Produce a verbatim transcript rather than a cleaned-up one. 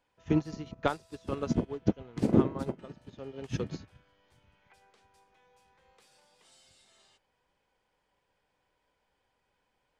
fühlen sie sich ganz besonders wohl drinnen, haben einen ganz besonderen Schutz.